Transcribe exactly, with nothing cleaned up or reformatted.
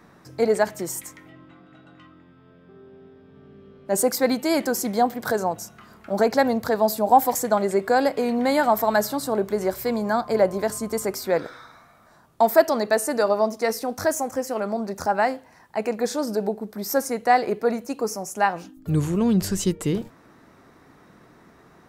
et les artistes. La sexualité est aussi bien plus présente. On réclame une prévention renforcée dans les écoles et une meilleure information sur le plaisir féminin et la diversité sexuelle. En fait, on est passé de revendications très centrées sur le monde du travail à quelque chose de beaucoup plus sociétal et politique au sens large. Nous voulons une société